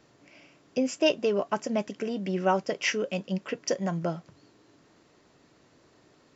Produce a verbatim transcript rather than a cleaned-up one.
Instead, they will automatically be routed through an encrypted number.